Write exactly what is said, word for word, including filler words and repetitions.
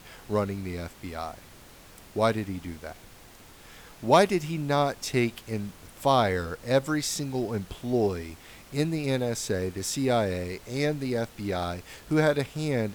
running the F B I. Why did he do that? Why did he not take and fire every single employee in the N S A, the C I A, and the F B I who had a hand